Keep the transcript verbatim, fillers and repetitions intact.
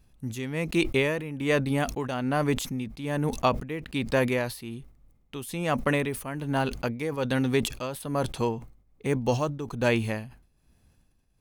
ਜਿਵੇਂ ਕਿ air India ਦੀਆਂ ਉਡਾਣਾਂ ਵਿੱਚ ਨੀਤੀਆਂ ਨੂੰ ਅਪਡੇਟ ਕੀਤਾ ਗਿਆ ਸੀ, ਤੁਸੀਂ ਆਪਣੇ ਰਿਫੰਡ ਨਾਲ ਅੱਗੇ ਵਧਣ ਵਿੱਚ ਅਸਮਰੱਥ ਹੋ, ਇਹ ਬਹੁਤ ਦੁਖਦਾਈ ਹੈ।